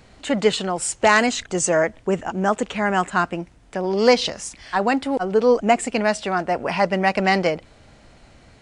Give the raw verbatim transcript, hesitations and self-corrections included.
Traditional Spanish dessert with a melted caramel topping. Delicious. I went to a little Mexican restaurant that had been recommended.